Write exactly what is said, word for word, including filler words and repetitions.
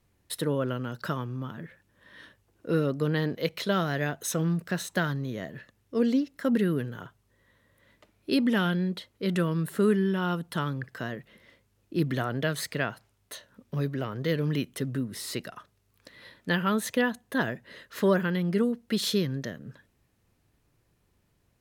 Strålarna kammar. Ögonen är klara som kastanjer och lika bruna. Ibland är de fulla av tankar, ibland av skratt och ibland är de lite busiga. När han skrattar får han en grop i kinden.